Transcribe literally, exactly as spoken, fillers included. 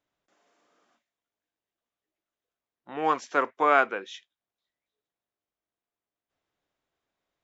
monster падальщик